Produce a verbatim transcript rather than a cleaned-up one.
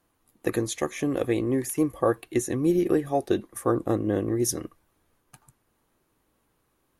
The construction of a new theme park is immediately halted for an unknown reason.